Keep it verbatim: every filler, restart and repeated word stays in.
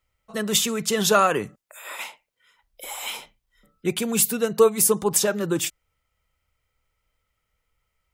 dusiły ciężary. Jakiemuś studentowi są potrzebne do ćwiczenia.